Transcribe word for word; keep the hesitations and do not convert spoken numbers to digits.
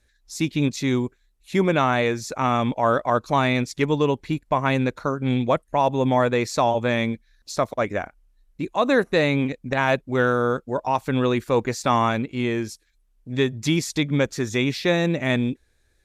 seeking to humanize um, our, our clients, give a little peek behind the curtain. What problem are they solving? Stuff like that. The other thing that we're we're often really focused on is the destigmatization and